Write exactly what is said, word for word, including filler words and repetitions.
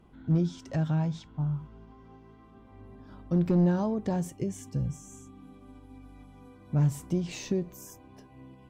nicht erreichbar. Und genau das ist es, was dich schützt